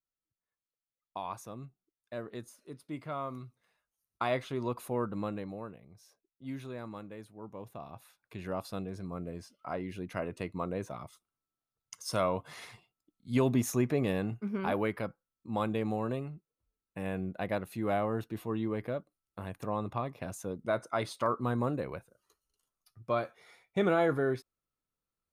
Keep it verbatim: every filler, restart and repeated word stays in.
awesome. Ev- It's it's become. I actually look forward to Monday mornings. Usually on Mondays we're both off because you're off Sundays and Mondays. I usually try to take Mondays off. So you'll be sleeping in. Mhm. I wake up Monday morning, and I got a few hours before you wake up. And I throw on the podcast. So that's I start my Monday with it. But him and I are very